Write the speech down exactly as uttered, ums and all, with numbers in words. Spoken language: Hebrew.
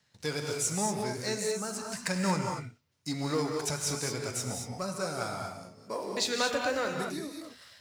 סותר את עצמו, ומה זה תקנון, אם הוא לא קצת סותר את עצמו? מה זה... בשביל מה תקנון? בדיוק.